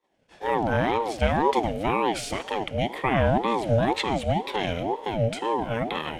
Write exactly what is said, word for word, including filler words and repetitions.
Remain down to the very second we crown as much as we can until we're done.